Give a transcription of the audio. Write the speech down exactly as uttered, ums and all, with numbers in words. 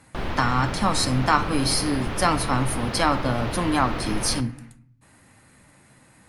答跳绳大会是藏传佛教的重要节庆。